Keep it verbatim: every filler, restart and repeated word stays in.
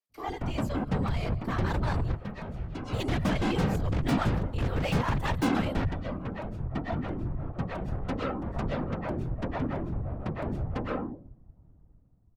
കാലത്തെ സ്വർണ്ണമായ കാർ വാങ്ങി. എന്റെ വലിയൊരു സ്വപ്നമാണ് ഇതോടെ യാഥാർത്ഥ്യമായത്.